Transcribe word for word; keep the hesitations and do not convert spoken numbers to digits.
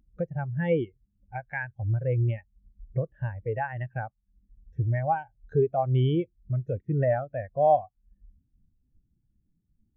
ก็จะทำให้อาการของมะเร็งเนี่ยลดหายไปได้นะครับถึงแม้ว่าคือตอนนี้มันเกิดขึ้นแล้วแต่ก็